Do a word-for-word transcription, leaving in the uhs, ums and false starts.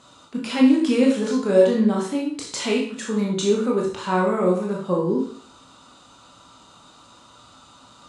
But can you give little burden nothing to take which will endue her with power over the whole?